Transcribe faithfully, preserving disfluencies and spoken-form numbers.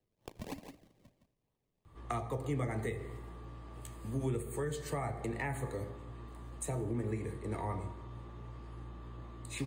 Uh, Kopking Bagante, we were the first tribe in Africa to have a woman leader in the army. She